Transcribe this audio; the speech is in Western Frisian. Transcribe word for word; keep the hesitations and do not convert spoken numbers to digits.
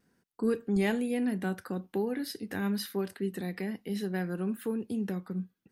Goed in heal jier neidat Kurt Boris út Amersfoart kwytrekke, is er wer werom fûn yn Dokkum.